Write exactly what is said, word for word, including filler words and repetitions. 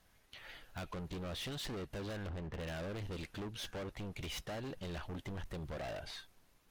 A continuación se detallan los entrenadores del Club Sporting Cristal en las últimas temporadas.